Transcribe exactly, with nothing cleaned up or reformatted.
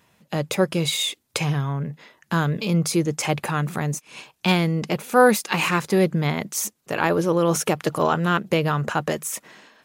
a Turkish town um, into the TED conference. And at first, I have to admit that I was a little skeptical. I'm not big on puppets.